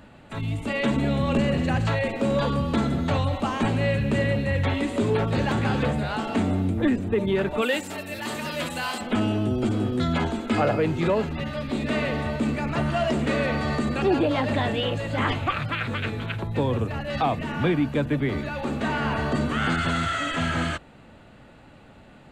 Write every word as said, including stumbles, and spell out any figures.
Sí, señores, ya llegó, rompan el televisor de la cabeza. Este miércoles de la cabeza. A las veintidós. De la cabeza. Por América T V.